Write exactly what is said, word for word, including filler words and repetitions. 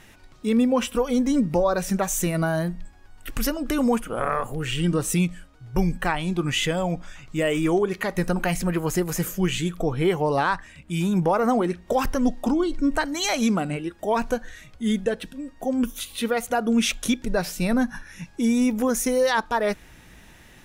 E me mostrou indo embora, assim, da cena. Tipo, você não tem um monstro uh, rugindo assim, bum, caindo no chão. E aí, ou ele cai, tentando cair em cima de você, você fugir, correr, rolar e ir embora. Não, ele corta no cru e não tá nem aí, mano. Ele corta e dá tipo como se tivesse dado um skip da cena. E você aparece